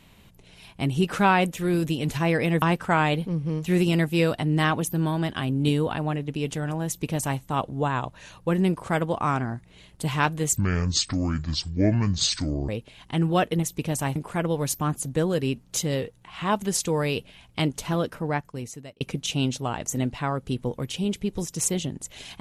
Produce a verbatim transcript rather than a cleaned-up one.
And he cried through the entire interview. I cried mm-hmm. through the interview, and that was the moment I knew I wanted to be a journalist, because I thought, wow, what an incredible honor to have this man's story, this woman's story. And what, and it's because I have incredible responsibility to have the story and tell it correctly so that it could change lives and empower people or change people's decisions.